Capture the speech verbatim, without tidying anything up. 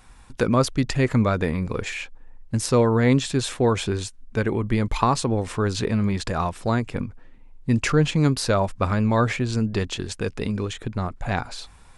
that must be taken by the English, and so arranged his forces that it would be impossible for his enemies to outflank him, entrenching himself behind marshes and ditches that the English could not pass.